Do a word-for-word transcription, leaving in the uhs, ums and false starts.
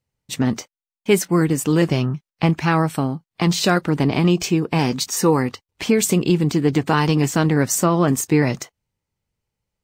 His word is living, and powerful, and sharper than any two-edged sword, piercing even to the dividing asunder of soul and spirit.